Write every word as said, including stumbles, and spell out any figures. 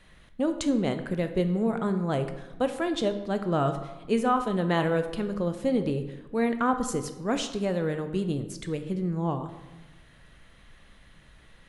No two men could have been more unlike, but friendship, like love, is often a matter of chemical affinity, wherein opposites rush together in obedience to a hidden law.